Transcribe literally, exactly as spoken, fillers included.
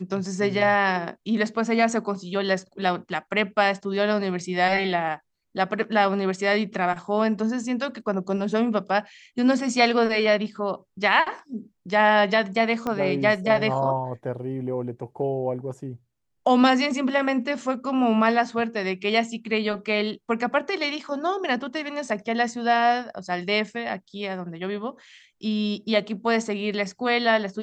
Entonces Ok. ella, y después ella se consiguió la, esc- la, la prepa, estudió en la universidad y la, la, pre- la universidad y trabajó. Entonces siento que cuando conoció a mi papá, yo no sé si algo de ella dijo, ya, ya, ya, ya dejo Ya de, ya, dice, ya dejo. no, terrible, o le tocó o algo así. O más bien simplemente fue como mala suerte de que ella sí creyó que él, porque aparte le dijo, no, mira, tú te vienes aquí a la ciudad, o sea, al D F, aquí a donde yo vivo, y, y aquí puedes seguir la escuela, la